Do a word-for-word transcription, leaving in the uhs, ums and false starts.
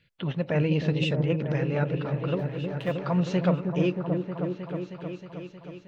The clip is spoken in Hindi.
तो उसने पहले ये सजेशन दिया कि पहले आप एक काम करो कि आप कम से कम एक